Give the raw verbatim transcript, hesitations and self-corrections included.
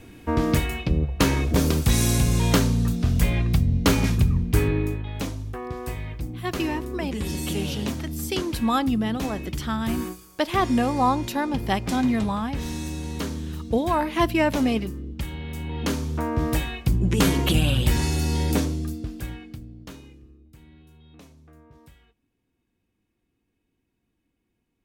Have you ever made a decision that seemed monumental at the time, but had no long-term effect on your life? Or have you ever made a Be Gay?